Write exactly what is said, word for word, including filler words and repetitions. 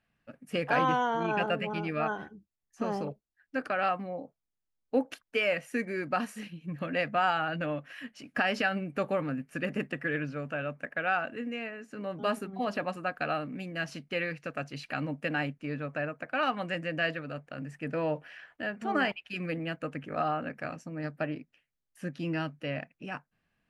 正解です。言いああ、方的には。まあまあ。はい。そうそう。だからもう、起きてすぐバスに乗れば、あの、し会社のところまで連れてってくれる状態だったから、でね、そのバスもシャバスだからみんな知ってる人たちしか乗ってないっていう状態だったから、もう全然大丈夫だったんですけど、で都内はい。に勤務になった時は、なんかそのやっぱり通勤があって、いや、